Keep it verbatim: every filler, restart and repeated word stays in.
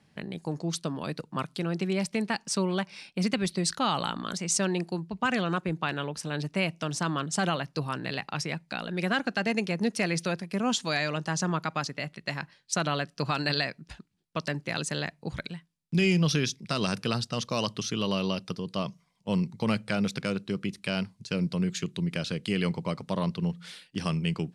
niin kuin kustomoitu markkinointiviestintä sulle ja sitä pystyy skaalaamaan. Siis se on niin kuin parilla napinpainalluksella, niin sä teet ton saman sadalle tuhannelle asiakkaalle, mikä tarkoittaa tietenkin, että nyt siellä istuu jotakin rosvoja, joilla on tämä sama kapasiteetti tehdä sadalle tuhannelle potentiaaliselle uhrille. Niin, no siis tällä hetkellä sitä on skaalattu sillä lailla, että tuota, on konekäännöstä käytetty jo pitkään. Se on, on yksi juttu, mikä se kieli on koko ajan parantunut ihan niin kuin